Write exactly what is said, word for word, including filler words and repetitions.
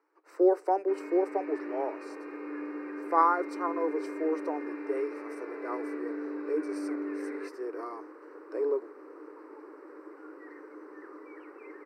Four fumbles, four fumbles lost. Five turnovers forced on the day for Philadelphia. They just simply feasted. Um, they look